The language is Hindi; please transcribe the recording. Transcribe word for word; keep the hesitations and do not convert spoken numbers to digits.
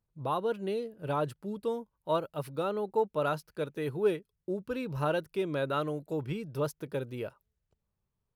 बाबर ने राजपूतों और अफ़गानों को परास्त करते हुए ऊपरी भारत के मैदानों को भी ध्वस्त कर दिया।